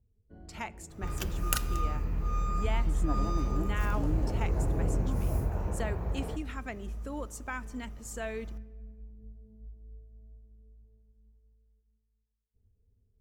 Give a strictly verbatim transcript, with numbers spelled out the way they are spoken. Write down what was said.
Text message me here. Yes, now text message me. So if you have any thoughts about an episode,